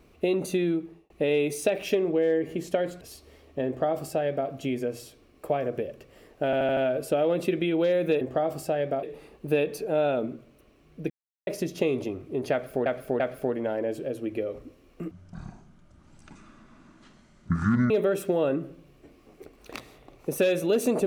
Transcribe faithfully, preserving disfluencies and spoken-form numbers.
into a section where he starts and prophesy about Jesus quite a bit. Uh, so I want you to be aware that and prophesy about that um, the text is changing in chapter four, chapter four, chapter forty-nine as as we go. In verse one, it says, "Listen to